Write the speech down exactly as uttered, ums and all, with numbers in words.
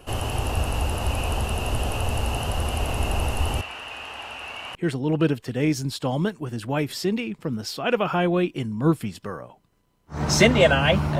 Here's a little bit of today's installment with his wife Cindy from the side of a highway in Murfreesboro. Cindy and I